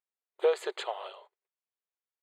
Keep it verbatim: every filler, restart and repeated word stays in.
versatile,